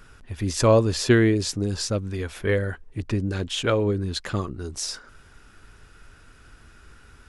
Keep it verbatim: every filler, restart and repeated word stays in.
If he saw the seriousness of the affair, it did not show in his countenance.